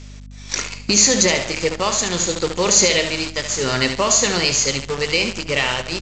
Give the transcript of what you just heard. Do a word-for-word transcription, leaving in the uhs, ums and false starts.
I soggetti che possono sottoporsi a riabilitazione possono essere ipovedenti gravi